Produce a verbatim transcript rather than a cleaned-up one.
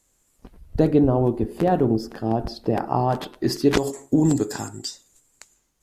Der genaue Gefährdungsgrad der Art ist jedoch unbekannt.